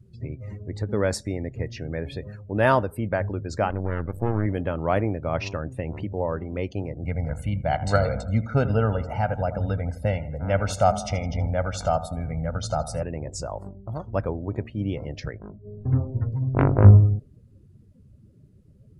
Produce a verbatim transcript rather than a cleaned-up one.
We took the recipe in the kitchen. We made it. Well, now the feedback loop has gotten where before we're even done writing the gosh darn thing, people are already making it and giving their feedback to right. it. You could literally have it like a living thing that never stops changing, never stops moving, never stops editing itself, uh-huh. like a Wikipedia entry.